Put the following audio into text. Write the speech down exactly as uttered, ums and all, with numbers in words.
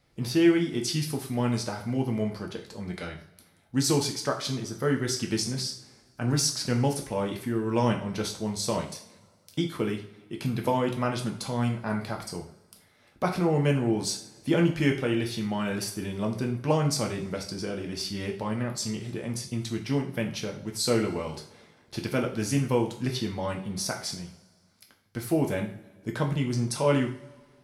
In theory, it's useful for miners to have more than one project on the go. Resource extraction is a very risky business, and risks can multiply if you're reliant on just one site. Equally, it can divide management time and capital. Bacanora Minerals, the only pure-play lithium miner listed in London, blindsided investors earlier this year by announcing it had entered into a joint venture with SolarWorld to develop the Zinnwald lithium mine in Saxony. Before then, the company was entirely